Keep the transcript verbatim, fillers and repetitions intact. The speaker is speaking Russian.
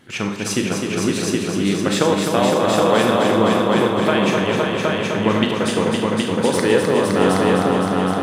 Причем красиво, и поселок стал военным полигоном. Куда ничего не было, бомбить поселок. После этого